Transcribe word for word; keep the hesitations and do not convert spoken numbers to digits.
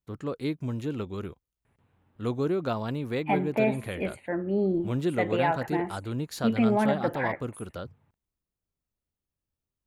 तातूंतलो एक म्हणजे लगोऱ्यो. लगोऱ्यो गांवांनी वेगवेगळे तरेन खेळटात. म्हणजे लगोऱ्यांखातीर आधुनीक साधनांचोय आतां वापर करतात.